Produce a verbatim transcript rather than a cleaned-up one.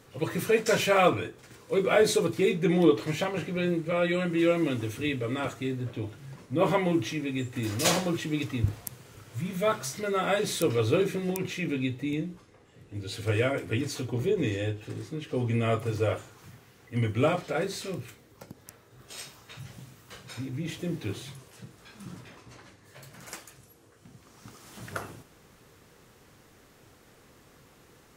Aber ich gefragt das Schale, ob eins wird jede Mal, ich muss mich gewöhnen, war Joim bei Joim in der Früh, beim Nacht, jeden Tag. Noch einmal Schiebe getan, noch einmal Schiebe getan. Wie wächst man ein Eis so, was so viel Mal Schiebe getan? Und das ist für jetzt zu gewinnen, das ist nicht keine originale Sache. Und mir bleibt Eis so. Wie, wie stimmt das?